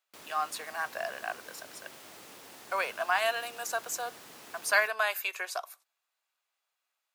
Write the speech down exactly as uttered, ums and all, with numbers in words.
Yawns you're gonna have to edit out of this episode. Or wait, am I editing this episode? I'm sorry to my future self.